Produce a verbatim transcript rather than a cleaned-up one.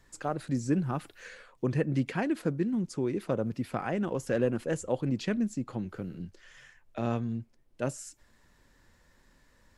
gerade für die sinnhaft. Und hätten die keine Verbindung zur UEFA, damit die Vereine aus der L N F S auch in die Champions League kommen könnten, ähm, das